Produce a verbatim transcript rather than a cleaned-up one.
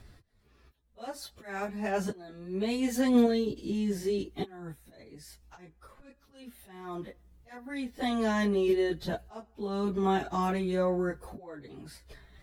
Buzzsprout has an amazingly easy interface. I quickly found everything I needed to upload my audio recordings.